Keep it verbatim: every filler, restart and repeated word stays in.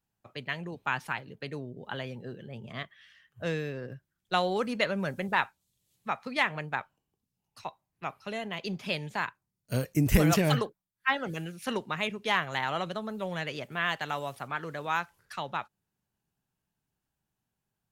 ไปนั่งดูปลาใสหรือไปดูอะไรอย่างอื่นอะไรเงี้ยเออแล้วดีเบตมันเหมือนเป็นแบบแบบทุกอย่างมันแบบแบบเขาเรียกนะ intense อ่ะเออ intense ใช่มั้ยสรุปให้เหมือนมันสรุปมาให้ทุกอย่างแล้วแล้วเราไม่ต้องมันลงรายละเอียดมากแต่เราสามารถรู้ได้ว่าเขาแบบ